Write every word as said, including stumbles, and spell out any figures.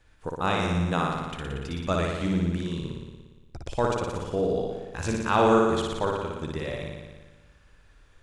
For I am not eternity, but a human being, a part of the whole, as an hour is part of the day.